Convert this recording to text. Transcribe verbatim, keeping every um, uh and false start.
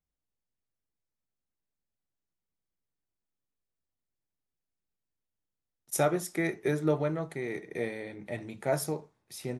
¿Sabes qué es lo bueno que en, en mi caso siento